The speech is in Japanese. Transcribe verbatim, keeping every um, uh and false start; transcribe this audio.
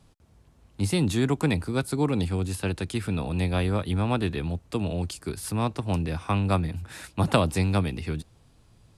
にせんじゅうろくねんくがつ頃に表示された寄付のお願いは今までで最も大きく、スマートフォンで半画面または全画面で表示。